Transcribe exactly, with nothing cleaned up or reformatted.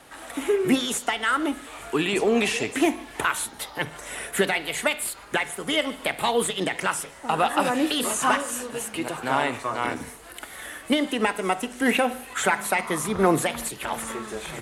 Wie ist dein Name? Uli Ungeschick. Passend. Für dein Geschwätz bleibst du während der Pause in der Klasse. Aber, aber ist was? Das geht doch nein, nein. Nehmt die Mathematikbücher, schlag Seite siebenundsechzig auf.